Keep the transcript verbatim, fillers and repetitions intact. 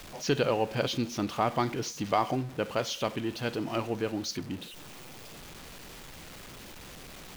Ziel der Europäischen Zentralbank ist die Wahrung der Preisstabilität im Euro-Währungsgebiet.